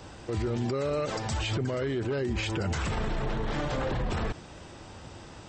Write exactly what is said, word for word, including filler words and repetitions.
Azərbaycanda ictimai rəy işlənir.